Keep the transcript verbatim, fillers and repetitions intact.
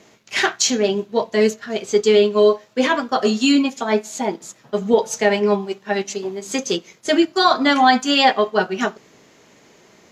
capturing what those poets are doing, or we haven't got a unified sense of what's going on with poetry in the city. So we've got no idea of, well, we have